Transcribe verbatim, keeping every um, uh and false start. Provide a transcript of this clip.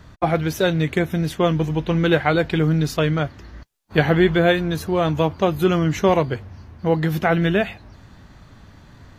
واحد بيسألني كيف النسوان بضبطوا الملح على الأكل وهن صايمات. يا حبيبي هاي النسوان ضابطات زلم مشوربة، وقفت على الملح